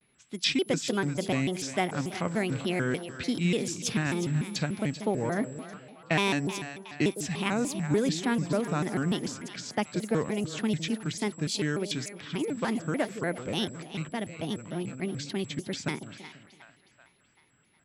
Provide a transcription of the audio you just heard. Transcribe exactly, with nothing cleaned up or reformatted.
The cheapest among the banks that I'm covering here, P E is ten, ten point four, and it has really strong growth on earnings. It's expected to grow earnings twenty-two percent this year, which is kind of unheard of for a bank. Think about a bank growing earnings twenty-two percent.